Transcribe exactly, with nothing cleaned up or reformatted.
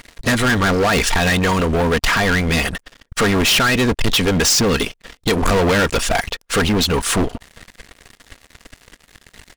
Never in my life had I known a more retiring man, for he was shy to the pitch of imbecility, yet well aware of the fact, for he was no fool.